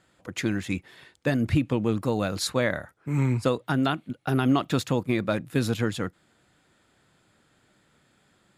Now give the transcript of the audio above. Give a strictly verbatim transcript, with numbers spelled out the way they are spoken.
opportunity, then people will go elsewhere. Mm. So, and that, and I'm not just talking about visitors or